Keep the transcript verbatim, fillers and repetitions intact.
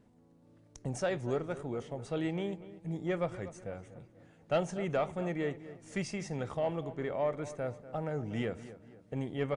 en sy woorde gehoorsaam, sal jy nie in die ewigheid sterf nie. Dan sal die dag wanneer jy fisies en liggaamlik op hierdie aarde sterf, aanhou leef in die ewigheid.